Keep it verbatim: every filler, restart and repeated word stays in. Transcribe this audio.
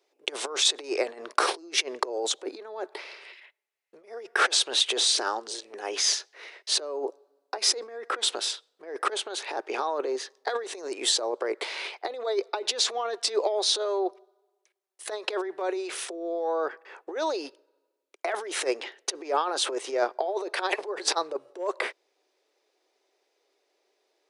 diversity and inclusion goals. But you know what? Merry Christmas just sounds nice. So I say Merry Christmas. Merry Christmas, Happy Holidays, everything that you celebrate. Anyway, I just wanted to also thank everybody for really everything, to be honest with you. All the kind words on the book.